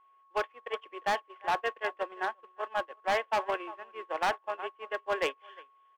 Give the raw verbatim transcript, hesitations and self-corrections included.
Vor fi precipitații slabe, predominant sub formă de ploaie, favorizând izolat condiții de polei.